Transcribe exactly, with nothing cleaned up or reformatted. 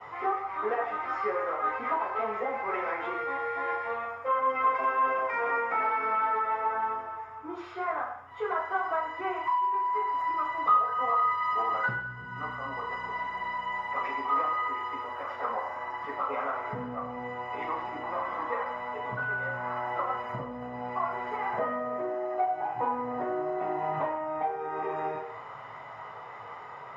La pizioso, il faut pas quinzaine pour les manger. Michel, tu m'as tant manqué. Je sais ce qui m'a fait pour toi. Bon, bah, notre amour est impossible. Quand j'ai découvert que je suis ton frère seulement, séparé à l'âge de ça. Et j'ai aussi découvert que ton père est ton frère. Oh, Michel!